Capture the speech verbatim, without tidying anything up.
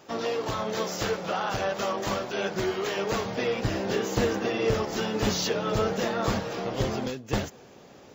Only one will survive, I wonder who it will be. This is the ultimate showdown, the ultimate death.